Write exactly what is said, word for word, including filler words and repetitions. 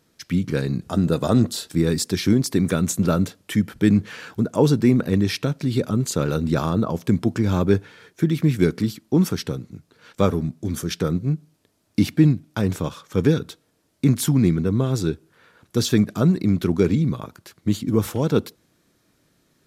Spiegel ein an der Wand, wer ist der Schönste im ganzen Land Typ bin und außerdem eine stattliche Anzahl an Jahren auf dem Buckel habe, fühle ich mich wirklich unverstanden. Warum unverstanden? Ich bin einfach verwirrt. In zunehmendem Maße. Das fängt an im Drogeriemarkt. Mich überfordert